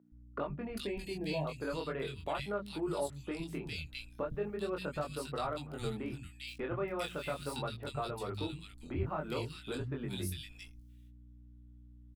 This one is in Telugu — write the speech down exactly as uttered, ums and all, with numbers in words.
కంపెనీ పెయింటింగ్ గా పిలువబడే పాట్నా స్కూల్ ఆఫ్ పెయింటింగ్ పద్దెనిమిదవ శతాబ్దం ప్రారంభం నుండి ఇరవైవ శతాబ్దం మధ్య కాలం వరకు బీహార్లో వెలసిల్లింది.